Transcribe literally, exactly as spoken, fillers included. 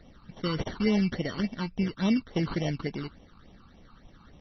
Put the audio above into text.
First hearing today of the unprecedentedly